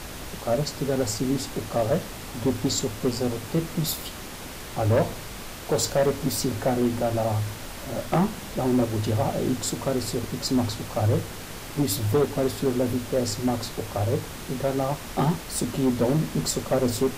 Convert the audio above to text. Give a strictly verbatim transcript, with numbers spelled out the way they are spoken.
au carré est égal à sinus au carré de pi sur p zéro t plus phi. Alors, cos carré plus sin carré égale à euh, un, là on aboutira à x au carré sur x max au carré, plus v au carré sur la vitesse max au carré, égale à un, ce qui donne x au carré sur